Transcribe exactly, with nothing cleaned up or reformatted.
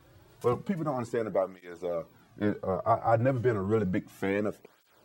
What people don't understand about me is uh, it, uh I, I've never been a really big fan of